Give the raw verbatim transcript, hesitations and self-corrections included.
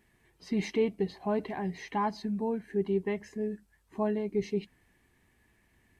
Sie steht bis heute als Staatssymbol für die wechselvolle Geschichte.